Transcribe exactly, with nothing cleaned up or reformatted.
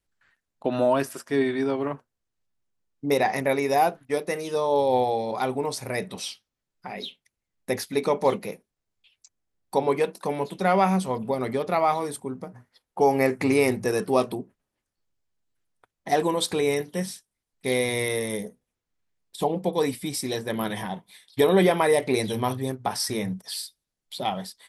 como estas que he vivido, bro. Mira, en realidad yo he tenido algunos retos ahí. Te explico por qué. Como yo, como tú trabajas, o bueno, yo trabajo, disculpa, con el cliente de tú a tú. Hay algunos clientes que son un poco difíciles de manejar. Yo no lo llamaría clientes, más bien pacientes, ¿sabes?